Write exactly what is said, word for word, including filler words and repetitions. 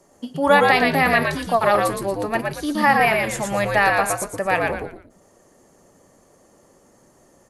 পুরা টাইমটা আমার কি করা উচিত বলতো, মানে কিভাবে আমি সময়টা পাস করতে পারবো?